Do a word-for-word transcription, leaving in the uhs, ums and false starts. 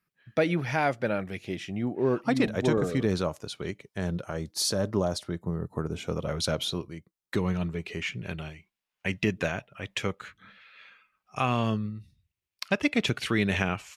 But you have been on vacation. You were. You I did. Were. I took a few days off this week, and I said last week when we recorded the show that I was absolutely going on vacation, and I, I did that. I took, um, I think I took three and a half